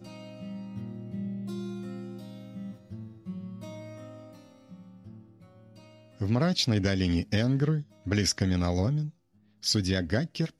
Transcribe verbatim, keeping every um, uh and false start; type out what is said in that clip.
В мрачной долине Энгры, близ каменоломен, судья Гаккерт